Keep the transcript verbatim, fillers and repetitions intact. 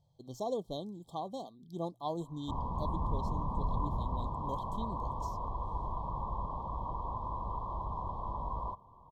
But this other thing, you call them. You don't always need every person for everything, like most team books.